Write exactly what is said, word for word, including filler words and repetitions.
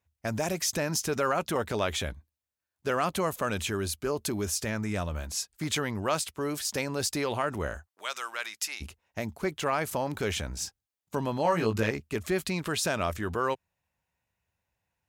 And that extends to their outdoor collection. Their outdoor furniture is built to withstand the elements, featuring rust-proof stainless steel hardware, weather-ready teak, and quick-dry foam cushions. For Memorial Day, get fifteen percent off your Burrow